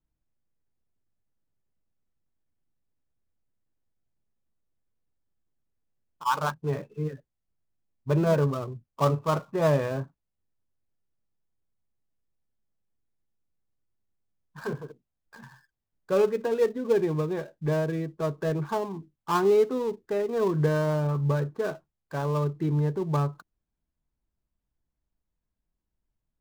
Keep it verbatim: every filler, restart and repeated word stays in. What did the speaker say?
Arahnya, iya. Bener bang, convertnya ya. Kalau kita lihat juga nih bang ya, dari Tottenham, Ange itu kayaknya udah baca kalau timnya tuh bak